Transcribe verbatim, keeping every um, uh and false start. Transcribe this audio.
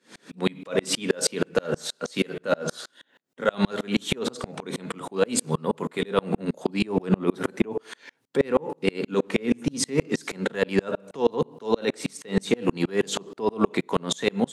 muy parecida a ciertas, a ciertas ramas religiosas, como por ejemplo el judaísmo, ¿no? Porque él era un, un judío, bueno, luego se retiró, pero eh, lo que él dice es que en realidad todo, toda la existencia, el universo, todo lo que conocemos,